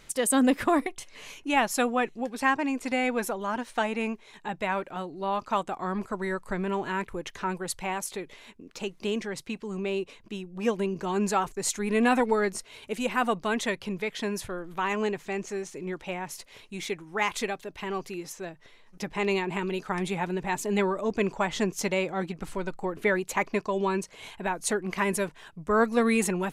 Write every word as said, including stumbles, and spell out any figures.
justice on the court. Yeah, so what, what was happening today was a lot of fighting about a law called the Armed Career Criminal Act, which Congress passed to take dangerous people who may be wielding guns off the street. In other words, if you have a bunch of convictions for violent offenses in your past, you should ratchet up the penalties uh, depending on how many crimes you have in the past. And there were open questions today argued before the court, very technical ones about certain kinds of burglaries and weapons.